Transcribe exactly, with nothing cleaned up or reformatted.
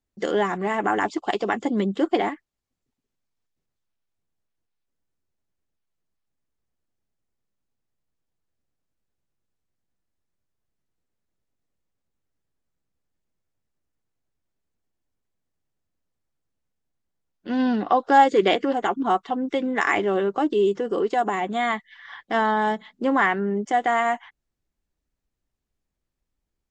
tự làm ra bảo đảm sức khỏe cho bản thân mình trước cái đã. Ừ, ok thì để tôi tổng hợp thông tin lại rồi có gì tôi gửi cho bà nha. À, nhưng mà sao ta,